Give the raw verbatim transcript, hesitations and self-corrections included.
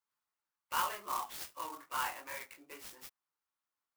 Bally Moss, owned by American business